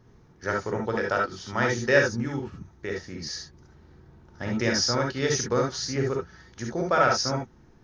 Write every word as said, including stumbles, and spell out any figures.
Já foram coletados mais de dez mil perfis. A intenção é que este banco sirva de comparação